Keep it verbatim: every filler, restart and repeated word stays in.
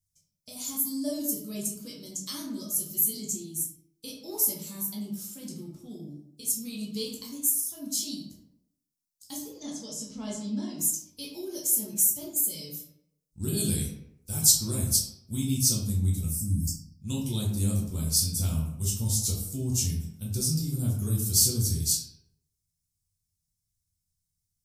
It has loads of great equipment and lots of facilities. It also has an incredible pool. It's really big and it's so cheap. I think that's what surprised me most. It all looks so expensive. Really? That's great. We need something we can afford. Not like the other place in town, which costs a fortune and doesn't even have great facilities.